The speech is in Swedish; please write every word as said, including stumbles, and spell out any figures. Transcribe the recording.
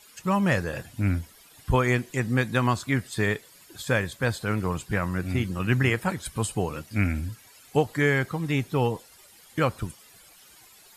ska ha med där. Mm. På ett, ett, där man ska utse Sveriges bästa ungdomsprogram med mm. tiden. Och det blev faktiskt På spåret. Mm. Och eh, kom dit då. Jag tog